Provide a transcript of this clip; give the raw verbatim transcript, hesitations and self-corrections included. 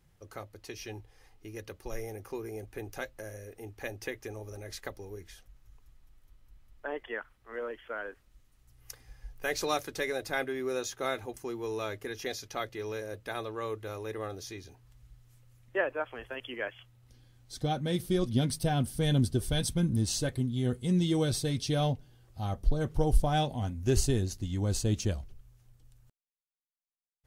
a competition you get to play in, including in, Pent- uh, in Penticton over the next couple of weeks. Thank you. I'm really excited. Thanks a lot for taking the time to be with us, Scott. Hopefully we'll uh, get a chance to talk to you uh, down the road uh, later on in the season. Yeah, definitely. Thank you, guys. Scott Mayfield, Youngstown Phantoms defenseman, in his second year in the U S H L. Our player profile on This Is the U S H L.